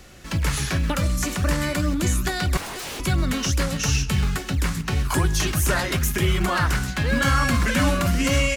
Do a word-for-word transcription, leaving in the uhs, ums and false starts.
Против правил мы с тобой идем, ну что ж. Хочется экстрима нам в любви.